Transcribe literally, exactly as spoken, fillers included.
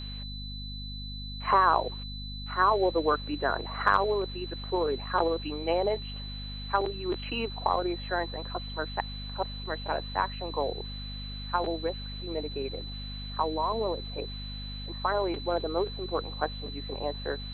How? How will the work be done? How will it be deployed? How will it be managed? How will you achieve quality assurance and customer, customer satisfaction goals? How will risks be mitigated? How long will it take? And finally, one of the most important questions you can answer